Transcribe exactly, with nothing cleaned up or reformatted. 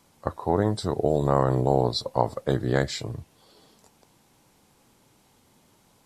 According to all known laws of aviation,